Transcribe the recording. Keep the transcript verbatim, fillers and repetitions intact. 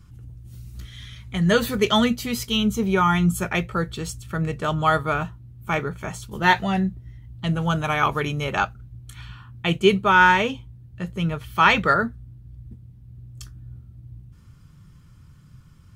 And those were the only two skeins of yarns that I purchased from the Delmarva Fiber Festival. That one and the one that I already knit up. I did buy a thing of fiber.